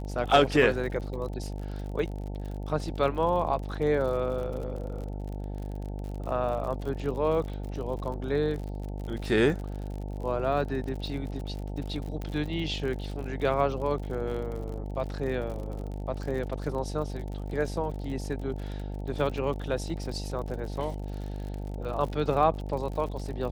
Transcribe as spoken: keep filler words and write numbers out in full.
Ça a commencé ah, okay. dans les années quatre-vingt-dix. Oui, principalement. Après, euh, euh, un peu du rock, du rock anglais. Ok. Voilà, des, des, petits, des, petits, des petits groupes de niche qui font du garage rock, euh, pas très, euh, pas très, pas très ancien. C'est des trucs récents qui essaient de, de faire du rock classique. Ça aussi, c'est intéressant. Euh, un peu de rap de temps en temps quand c'est bien